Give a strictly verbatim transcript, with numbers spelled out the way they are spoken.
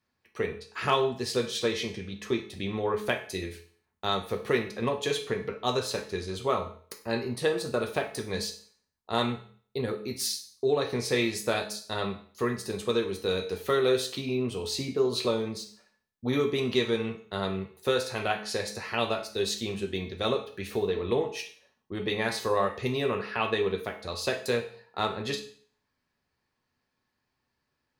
print, how this legislation could be tweaked to be more effective uh, for print, and not just print, but other sectors as well. And in terms of that effectiveness, um, you know, it's all I can say is that, um, for instance, whether it was the, the furlough schemes or C-bills loans, we were being given um, first-hand access to how that's, those schemes were being developed before they were launched. We were being asked for our opinion on how they would affect our sector, um, and just